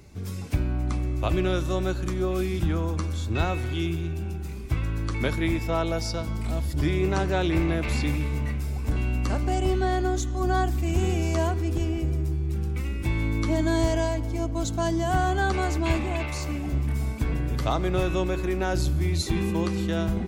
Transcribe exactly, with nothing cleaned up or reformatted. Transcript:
Θα μείνω εδώ μέχρι ο ήλιος να βγει, μέχρι η θάλασσα αυτή να γαληνέψει. Θα περιμένω σπου να έρθει η αυγή και ένα αεράκι όπως παλιά να μας μαγέψει. Θα μείνω εδώ μέχρι να σβήσει η φωτιά